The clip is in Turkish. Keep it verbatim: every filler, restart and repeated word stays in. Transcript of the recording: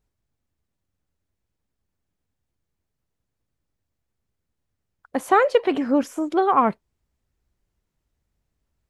E, Sence peki hırsızlığı art